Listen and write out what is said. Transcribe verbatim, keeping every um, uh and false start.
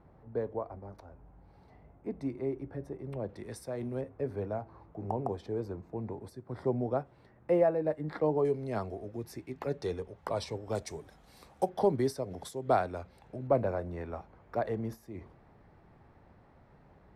bekwa amacala. I-D A iphethe incwadi esayinwe evela kuNgqongqoshe wezemfundo uSipho Hlomuka eyalela inhloko yomnyango ukuthi iqedele ukuqashwa kukaJoly, okukhombisa ngokusobala ukubandakanyela ka-M E C.